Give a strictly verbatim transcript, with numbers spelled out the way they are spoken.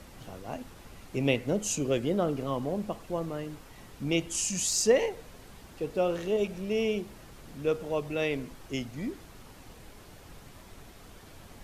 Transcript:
Travail. Et maintenant, tu reviens dans le grand monde par toi-même. Mais tu sais que tu as réglé le problème aigu.